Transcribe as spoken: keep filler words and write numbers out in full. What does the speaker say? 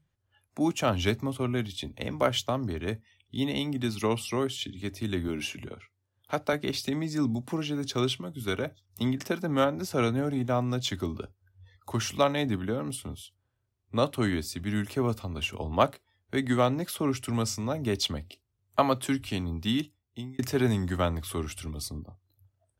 Bu uçan jet motorlar için en baştan beri yine İngiliz Rolls-Royce şirketiyle görüşülüyor. Hatta geçtiğimiz yıl bu projede çalışmak üzere İngiltere'de mühendis aranıyor ilanına çıkıldı. Koşullar neydi biliyor musunuz? NATO üyesi bir ülke vatandaşı olmak ve güvenlik soruşturmasından geçmek. Ama Türkiye'nin değil, İngiltere'nin güvenlik soruşturmasından.